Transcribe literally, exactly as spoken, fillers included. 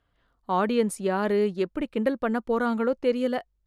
Audience யாரு எப்படி கிண்டல் பண்ண போறாங்களோ தெரியல.